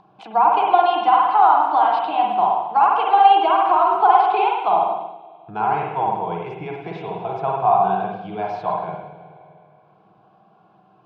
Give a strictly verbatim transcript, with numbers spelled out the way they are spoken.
It's rocketmoney.com slash cancel. rocketmoney.com slash cancel. Marriott Bonvoy is the official hotel partner of U S Soccer.